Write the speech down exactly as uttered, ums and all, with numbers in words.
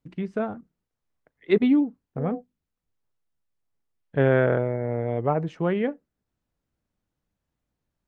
كيسة اي بي يو. تمام. آه بعد شوية